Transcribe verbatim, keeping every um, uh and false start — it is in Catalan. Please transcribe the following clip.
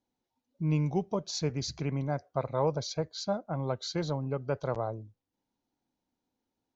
Ningú pot ser discriminat per raó de sexe en l'accés a un lloc de treball.